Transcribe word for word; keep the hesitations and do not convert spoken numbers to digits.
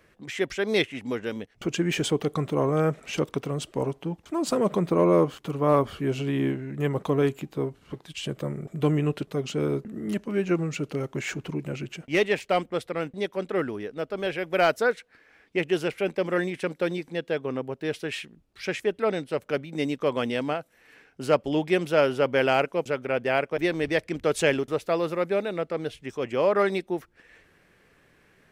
się przemieścić możemy. Oczywiście są te kontrole środka transportu. No sama kontrola trwa, jeżeli nie ma kolejki, to faktycznie tam do minuty, także nie powiedziałbym, że to jakoś utrudnia życie. Jedziesz w tamtą stronę, nie kontroluje. Natomiast jak wracasz, jeździsz ze sprzętem rolniczym, to nikt nie tego, no bo ty jesteś prześwietlonym, co w kabinie nikogo nie ma. Za plugiem, za, za belarką, za grabiarką. Wiemy, w jakim to celu zostało zrobione, natomiast jeśli chodzi o rolników,